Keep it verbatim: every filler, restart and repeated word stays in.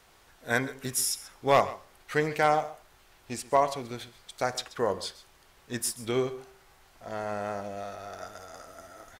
And it's, well, Prinka is part of the static probes. It's the uh,